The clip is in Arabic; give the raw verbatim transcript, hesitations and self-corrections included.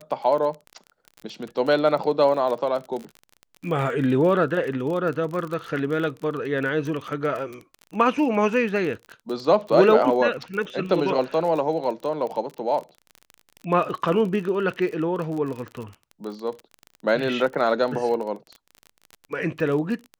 حاره مش من الطبيعي اللي انا اخدها وانا على طالع الكوبري. ما اللي ورا ده اللي ورا ده برضك خلي بالك برضه، يعني عايز اقول لك حاجه، معصوم، ما هو زيه زيك. بالظبط ولو ايوه، هو انت في نفس انت مش الموضوع غلطان ولا هو غلطان لو خبطتوا بعض. ما القانون بيجي يقول لك ايه، اللي ورا هو اللي غلطان. بالظبط، مع ان اللي ماشي، راكن على جنب بس هو اللي غلط. ما انت لو جيت